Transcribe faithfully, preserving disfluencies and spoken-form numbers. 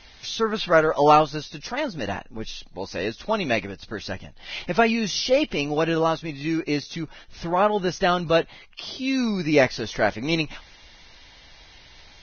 service writer allows us to transmit at, which we'll say is twenty megabits per second. If I use shaping, what it allows me to do is to throttle this down but cue the excess traffic, meaning